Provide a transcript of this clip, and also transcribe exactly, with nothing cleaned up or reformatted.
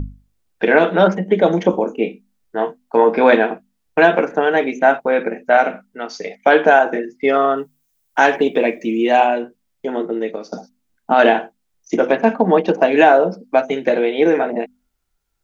pero no, no se explica mucho por qué, ¿no? Como que, bueno, una persona quizás puede prestar, no sé, falta de atención, alta hiperactividad y un montón de cosas. Ahora, si lo pensás como hechos aislados, vas a intervenir de manera